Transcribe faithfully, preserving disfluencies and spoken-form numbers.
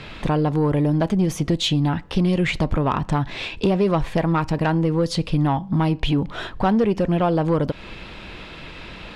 Tra il lavoro e le ondate di ossitocina, che ne ero uscita provata e avevo affermato a grande voce che no, mai più. Quando ritornerò al lavoro